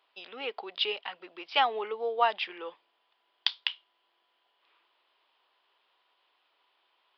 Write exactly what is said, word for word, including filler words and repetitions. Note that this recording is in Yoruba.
ìlú Èkó jẹ́ agbègbè tí àwọn olówó wà jùlọ.